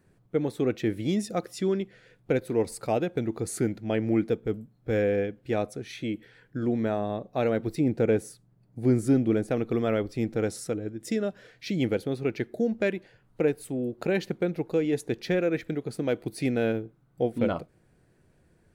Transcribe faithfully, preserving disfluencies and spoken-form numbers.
Pe măsură ce vinzi acțiuni, prețul lor scade pentru că sunt mai multe pe, pe piață și lumea are mai puțin interes vânzându-le, înseamnă că lumea are mai puțin interes să le dețină și invers. Pe măsură ce cumperi, prețul crește pentru că este cerere și pentru că sunt mai puține oferte. Da.